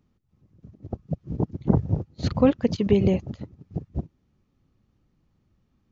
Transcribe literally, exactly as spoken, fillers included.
Сколько тебе лет?